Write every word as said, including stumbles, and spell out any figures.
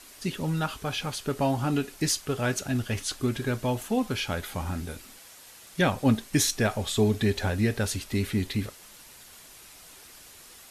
sich um Nachbarschaftsbebauung handelt, ist bereits ein rechtsgültiger Bauvorbescheid vorhanden. Ja, und ist der auch so detailliert, dass ich definitiv